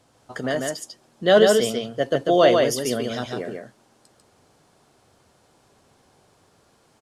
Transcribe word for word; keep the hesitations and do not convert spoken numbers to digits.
alchemist, noticing that the boy was feeling happier.